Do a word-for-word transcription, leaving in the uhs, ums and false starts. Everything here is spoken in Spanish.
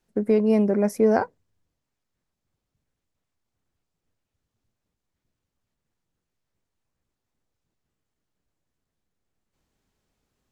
prefiriendo la ciudad.